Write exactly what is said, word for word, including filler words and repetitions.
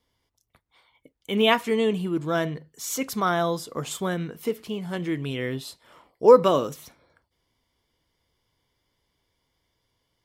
In the afternoon, he would run six miles or swim fifteen hundred meters, or both.